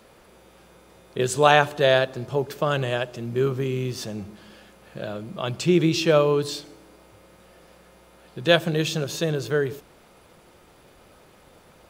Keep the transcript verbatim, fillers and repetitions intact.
is laughed at and poked fun at in movies and uh, on T V shows. The definition of sin is very